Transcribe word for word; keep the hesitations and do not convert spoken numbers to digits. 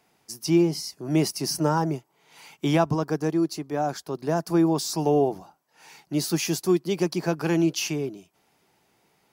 здесь вместе с нами. И я благодарю Тебя, что для Твоего Слова не существует никаких ограничений.